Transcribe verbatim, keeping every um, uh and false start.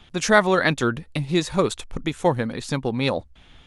The traveler entered, and his host put before him a simple meal.